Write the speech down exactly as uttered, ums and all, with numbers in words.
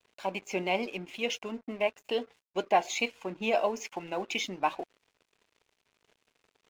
Traditionell im Vier-Stunden-Wechsel wird das Schiff von hier aus vom Nautischen Wache